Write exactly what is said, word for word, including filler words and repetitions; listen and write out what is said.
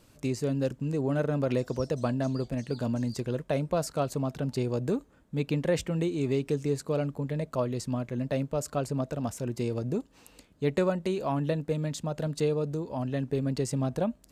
తీసివేయడం జరుగుతుంది. Owner number లేకపోతే బండి అమ్ముడుపోయినట్లు గమనించగలరు. టైంపాస్ కాల్స్ మాత్రం చేయవద్దు. మీకు ఇంట్రెస్ట్ ఉండి ఈ వెహికల్ తీసుకోవాలనుకుంటేనే కాల్ చేసి మాట్లాడండి. టైంపాస్ కాల్స్ మాత్రం అస్సలు చేయవద్దు. ఎటువంటి ఆన్లైన్ పేమెంట్స్ మాత్రం చేయవద్దు. ఆన్లైన్ పేమెంట్ చేసి మాత్రం